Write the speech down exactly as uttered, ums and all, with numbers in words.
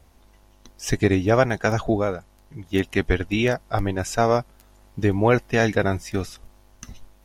Se querellaban a cada jugada, y el que perdía amenazaba de muerte al ganancioso.